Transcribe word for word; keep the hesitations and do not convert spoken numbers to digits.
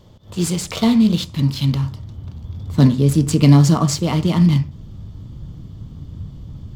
Dieses kleine Lichtpünktchen dort. Von hier sieht sie genauso aus wie all die anderen.